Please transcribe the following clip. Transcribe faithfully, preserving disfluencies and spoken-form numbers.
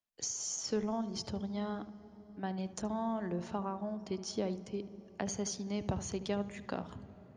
Selon l'historien Manéthon, le pharaon Téti a été assassiné par ses gardes du corps.